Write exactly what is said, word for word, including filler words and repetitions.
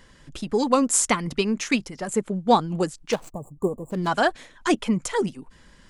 People won't stand being treated as if one was just as good as another, I can tell you.